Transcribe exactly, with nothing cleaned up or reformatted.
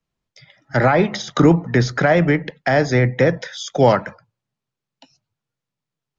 Wright's group describe it as a "death squad".